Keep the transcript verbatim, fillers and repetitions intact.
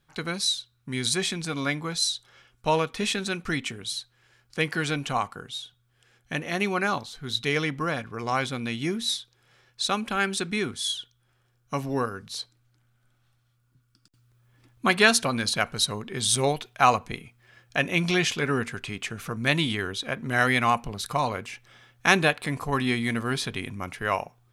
activists, musicians and linguists, politicians and preachers, thinkers and talkers, and anyone else whose daily bread relies on the use, sometimes abuse, of words. My guest on this episode is Zsolt Alapi, an English literature teacher for many years at Marianopolis College and at Concordia University in Montreal.